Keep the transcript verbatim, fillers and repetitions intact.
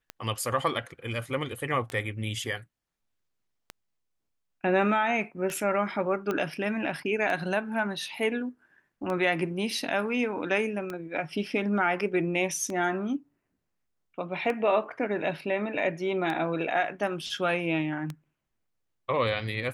انا بصراحه الأكل... الافلام الاخيره ما بتعجبنيش يعني. انا معاك بصراحة، برضو الافلام الاخيرة اغلبها مش حلو وما بيعجبنيش قوي، وقليل لما بيبقى فيه فيلم عاجب الناس يعني. فبحب اكتر الافلام القديمة او الاقدم شوية يعني. اه يعني